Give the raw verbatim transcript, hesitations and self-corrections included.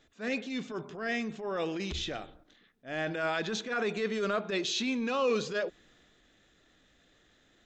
Thank you for praying for Alicia. And uh, I just got to give you an update. She knows that